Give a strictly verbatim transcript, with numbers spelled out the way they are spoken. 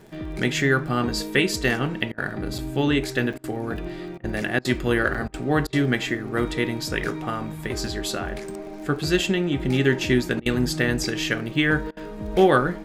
Make sure your palm is face down and your arm is fully extended forward, and then as you pull your arm towards you, make sure you're rotating so that your palm faces your side. For positioning, you can either choose the kneeling stance as shown here, or